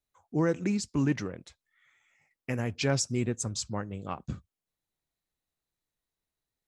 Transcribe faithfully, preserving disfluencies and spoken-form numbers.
or at least belligerent, and I just needed some smartening up.